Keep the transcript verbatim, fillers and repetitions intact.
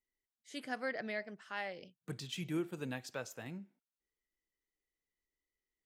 She covered American Pie. But did she do it for The Next Best Thing?